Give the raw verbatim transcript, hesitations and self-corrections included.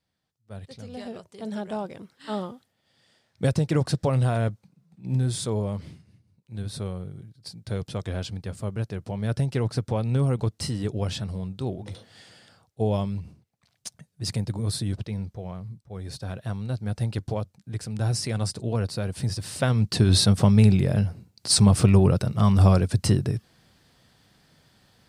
Verkligen. Det den här dagen. Ja. Men jag tänker också på den här, nu så, nu så tar jag upp saker här som inte jag förberett er på, men jag tänker också på att nu har det gått tio år sedan hon dog. Och um, vi ska inte gå så djupt in på, på just det här ämnet, men jag tänker på att liksom det här senaste året så är det, finns det fem tusen familjer som har förlorat en anhörig för tidigt.